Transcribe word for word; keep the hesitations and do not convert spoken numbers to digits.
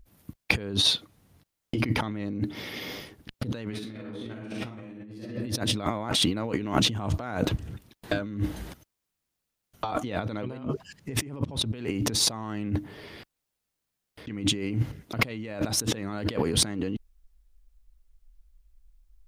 because he could come in, Davis Mills, you know, come in, and he's actually like, oh, actually, you know what, you're not actually half bad. Um, but yeah, I don't know. If you have a possibility to sign Jimmy G, okay, yeah, that's the thing. I get what you're saying, John.